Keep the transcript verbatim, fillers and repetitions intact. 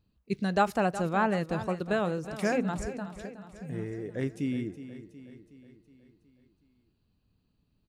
התנדבת לצבא, אתה יכול לדבר על איזה תפקיד, מה עשית? הייתי...